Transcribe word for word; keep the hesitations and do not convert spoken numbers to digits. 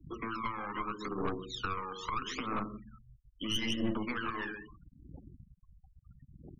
именно работать срочно и думали